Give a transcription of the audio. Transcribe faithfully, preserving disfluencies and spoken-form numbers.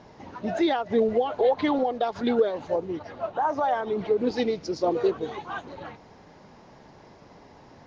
The thing has been working wonderfully well for me. That's why I'm introducing it to some people.